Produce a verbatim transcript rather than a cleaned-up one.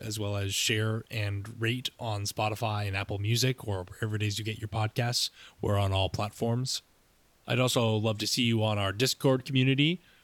as well as share and rate on Spotify and Apple Music or wherever it is you get your podcasts. We're on all platforms. I'd also love to see you on our Discord community,